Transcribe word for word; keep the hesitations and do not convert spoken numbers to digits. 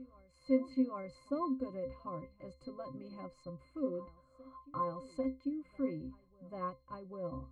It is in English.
Since you are so good at heart as to let me have some food, I'll set you free, that I will.